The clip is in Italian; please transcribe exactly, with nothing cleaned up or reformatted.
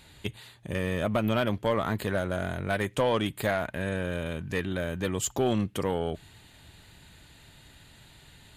eh, abbandonare un po' anche la, la, la retorica eh, del, dello scontro.